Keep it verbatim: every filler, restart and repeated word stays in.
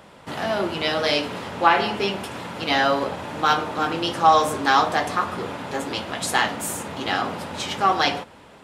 Oh, you know, like, why do you think, you know, Mom, Mommy Me calls Naota Taku? Doesn't make much sense, you know. She should call him, like,